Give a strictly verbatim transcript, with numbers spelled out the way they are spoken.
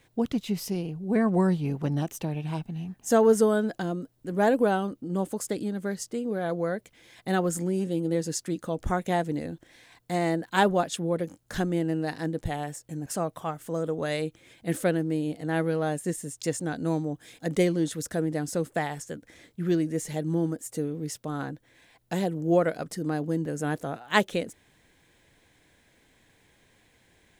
What did you see? Where were you when that started happening? So I was on um, the right around Norfolk State University where I work, and I was leaving, and there's a street called Park Avenue. And I watched water come in in the underpass, and I saw a car float away in front of me, and I realized this is just not normal. A deluge was coming down so fast that you really just had moments to respond. I had water up to my windows, and I thought, I can't.